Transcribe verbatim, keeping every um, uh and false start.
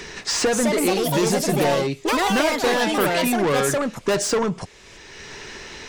Seven, Seven to eight, eight visits a day. day. Not, Not bad for a keyword. That's so important. That's so important.